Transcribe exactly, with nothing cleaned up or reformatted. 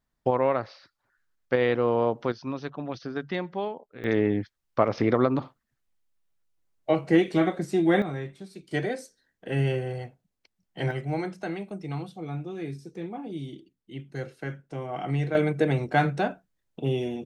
por horas, pero pues no sé cómo estés de tiempo eh, para seguir hablando. Ok, claro que sí. Bueno, de hecho, si quieres, eh, en algún momento también continuamos hablando de este tema y, y perfecto. A mí realmente me encanta. eh,